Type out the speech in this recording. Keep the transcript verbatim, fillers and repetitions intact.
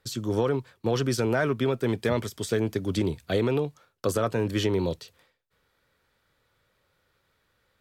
да си говорим, може би, за най-любимата ми тема през последните години, а именно пазарът на недвижими имоти.